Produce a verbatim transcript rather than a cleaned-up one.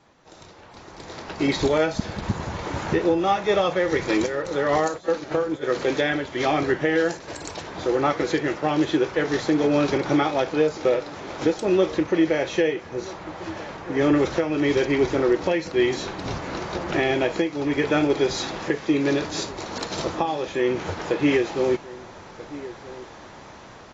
east-west. It will not get off everything. There, there are certain curtains that have been damaged beyond repair, so we're not going to sit here and promise you that every single one is going to come out like this, but this one looks in pretty bad shape. The owner was telling me that he was going to replace these, and I think when we get done with this fifteen minutes of polishing, that he is going